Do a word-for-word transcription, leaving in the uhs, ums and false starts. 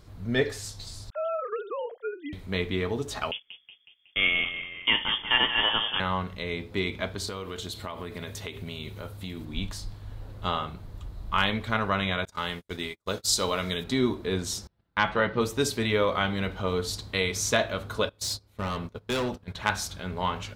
Mixed may be able to tell down a big episode, which is probably going to take me a few weeks. Um, I'm kind of running out of time for the Eclipse, so what I'm going to do is after I post this video, I'm going to post a set of clips from the build and test and launch